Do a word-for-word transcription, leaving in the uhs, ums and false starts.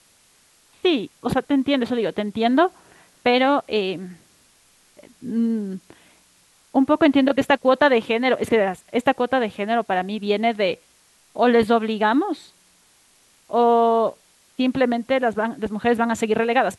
Sí, o sea, te entiendo, eso digo, te entiendo, pero eh, mm, un poco entiendo que esta cuota de género, es que verás, esta cuota de género para mí viene de o les obligamos o simplemente las, van- las mujeres van a seguir relegadas.